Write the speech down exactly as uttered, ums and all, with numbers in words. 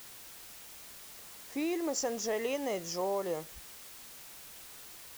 фильмы с анджелиной джоли